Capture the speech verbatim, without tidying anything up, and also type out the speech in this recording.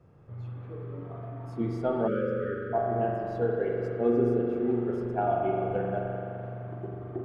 So we summarize their comprehensive survey discloses the true versatility of their method.